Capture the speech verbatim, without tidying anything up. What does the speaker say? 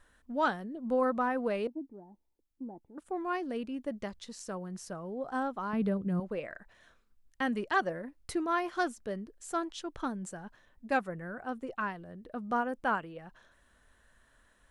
One bore by way of address letter for my lady the Duchess so-and-so of I don't know where, and the other to my husband Sancho Panza, governor of the island of Barataria.